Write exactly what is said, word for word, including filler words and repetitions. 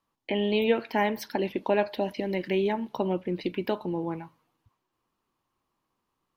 El New York Times calificó la actuación de Graham como "El Principito" como buena.